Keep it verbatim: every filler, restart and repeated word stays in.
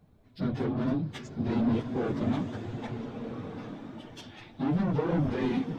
gentlemen, they need order. Even though they